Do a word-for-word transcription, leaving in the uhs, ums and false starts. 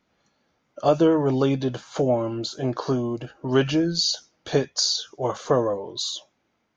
Other related forms include ridges, pits, or furrows.